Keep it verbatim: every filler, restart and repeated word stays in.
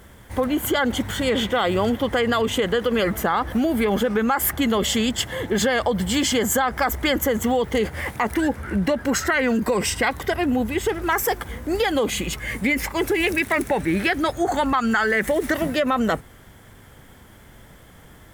Policjanci przyjeżdżają tutaj na osiedle do Mielca, mówią, żeby maski nosić, że od dziś jest zakaz pięćset złotych, a tu dopuszczają gościa, który mówi, żeby masek nie nosić. Więc w końcu niech mi pan powie, jedno ucho mam na lewo, drugie mam na